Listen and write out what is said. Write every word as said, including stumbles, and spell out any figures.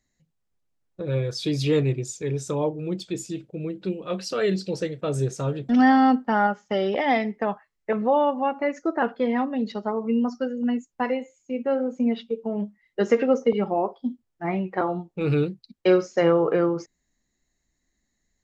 é, sui generis. Eles são algo muito específico, muito, algo que só eles conseguem fazer, sabe? Ah, tá, sei. É, então, eu vou, vou até escutar, porque realmente eu tava ouvindo umas coisas mais parecidas, assim, acho que com. Eu sempre gostei de rock, né? Então, Uhum. eu sei, eu, eu